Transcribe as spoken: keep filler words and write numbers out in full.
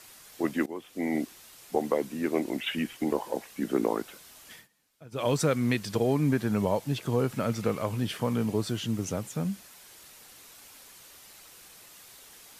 und die Russen bombardieren und schießen noch auf diese Leute. Also außer mit Drohnen wird ihnen überhaupt nicht geholfen, also dann auch nicht von den russischen Besatzern?